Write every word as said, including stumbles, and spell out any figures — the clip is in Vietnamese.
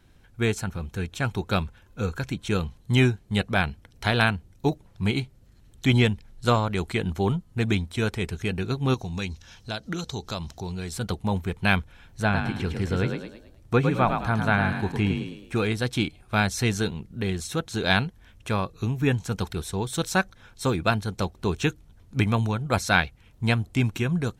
về sản phẩm thời trang thổ cẩm ở các thị trường như Nhật Bản, Thái Lan, Úc, Mỹ. Tuy nhiên, do điều kiện vốn nên Bình chưa thể thực hiện được ước mơ của mình là đưa thổ cẩm của người dân tộc Mông Việt Nam ra thị trường thế giới. Với hy vọng tham gia cuộc thi chuỗi giá trị và xây dựng đề xuất dự án cho ứng viên dân tộc thiểu số xuất sắc do Ủy ban Dân tộc tổ chức, Bình mong muốn đoạt giải nhằm tìm kiếm được